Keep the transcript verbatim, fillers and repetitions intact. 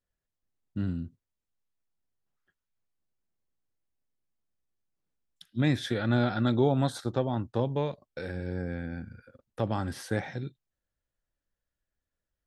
إمم. ماشي. انا انا جوه مصر طبعا طابة، آه طبعا الساحل.